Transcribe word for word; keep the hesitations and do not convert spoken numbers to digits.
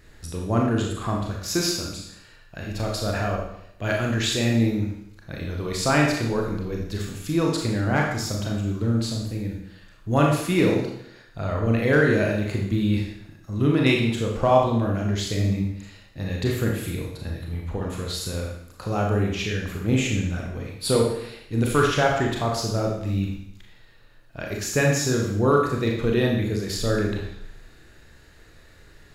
The wonders of complex systems. Uh, he talks about how by understanding uh, you know, the way science can work and the way the different fields can interact, is sometimes we learn something in one field uh, or one area, and it could be illuminating to a problem or an understanding in a different field, and it can be important for us to collaborate and share information in that way. So in the first chapter, he talks about the uh, extensive work that they put in, because they started